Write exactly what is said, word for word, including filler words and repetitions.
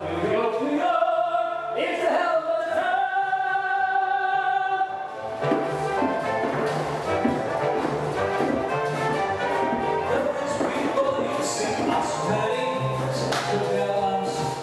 New York, New York, it's a hell of a